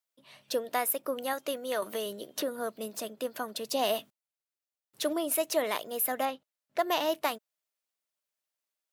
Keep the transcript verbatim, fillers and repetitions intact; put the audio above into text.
Chúng ta sẽ cùng nhau tìm hiểu về những trường hợp nên tránh tiêm phòng cho trẻ. Chúng mình sẽ trở lại ngay sau đây. Các mẹ hãy tải